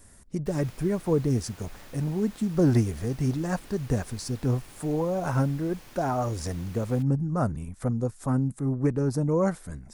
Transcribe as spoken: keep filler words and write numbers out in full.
He died three or four days ago, and would you believe it, he left a deficit of four hundred thousand government money from the Fund for Widows and Orphans.